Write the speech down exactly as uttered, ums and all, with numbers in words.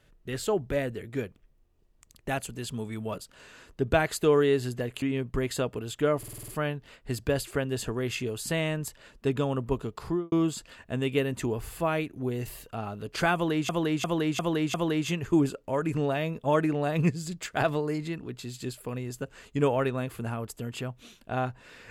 They're so bad, they're good. That's what this movie was. The backstory is, is that Kiryu breaks up with his girlfriend. His best friend is Horatio Sands. They're going to book a cruise, and they get into a fight with uh, the travel agent, travel agent, travel agent, travel agent, travel agent, who is Artie Lang. Artie Lang is the travel agent, which is just funny as stuff. You know Artie Lang from the Howard Stern Show. Uh,